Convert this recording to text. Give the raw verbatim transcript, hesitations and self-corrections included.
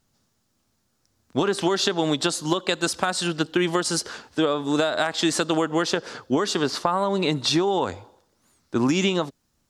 What is worship? When we just look at this passage with the three verses that actually said the word worship, worship is following in joy the leading of